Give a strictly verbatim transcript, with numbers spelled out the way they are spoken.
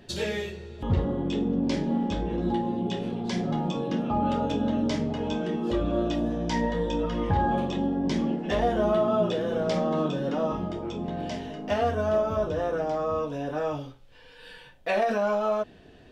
At all, at all, at all, at all.